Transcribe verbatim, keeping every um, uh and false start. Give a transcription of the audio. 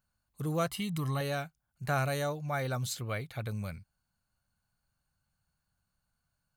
रुवाथि दुरलाइया दाहृायाव माइ लामस्त्रोबाय थादोंमोन।